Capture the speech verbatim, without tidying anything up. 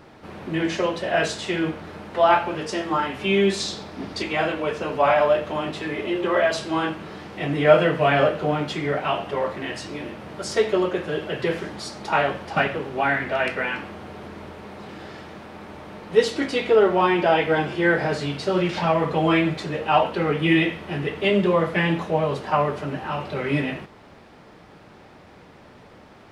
neutral to S two, black with its inline fuse, together with a violet going to the indoor S one, and the other violet going to your outdoor condensing unit. Let's take a look at the, a different type of wiring diagram. This particular wiring diagram here has the utility power going to the outdoor unit, and the indoor fan coil is powered from the outdoor unit.